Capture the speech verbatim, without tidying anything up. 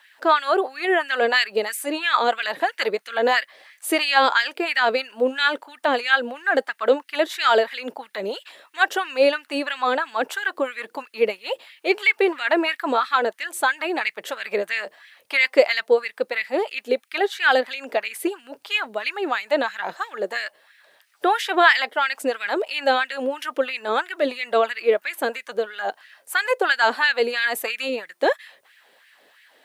காணோர் உயிரிழந்துள்ளனர் என சிரிய ஆர்வலர்கள் தெரிவித்துள்ளனர். சிரியா அல் கெய்தாவின் முன்னாள் கூட்டாளியால் முன்னெடுத்தப்படும் கிளர்ச்சியாளர்களின் கூட்டணி மற்றும் மேலும் தீவிரமான மற்றொரு குழுவிற்கும் இடையே இட்லிப்பின் வடமேற்கு மாகாணத்தில் சண்டை நடைபெற்று வருகிறது. கிழக்கு அலப்போவிற்கு பிறகு இட்லிப் கிளர்ச்சியாளர்களின் கடைசி முக்கிய வலிமை வாய்ந்த நகராக உள்ளது. டோஷிபா எலக்ட்ரானிக்ஸ் நிறுவனம் இந்த ஆண்டு மூன்று புள்ளி நான்கு பில்லியன் டாலர் இழப்பை சந்தித்துள்ள சந்தித்துள்ளதாக வெளியான செய்தியை அடுத்து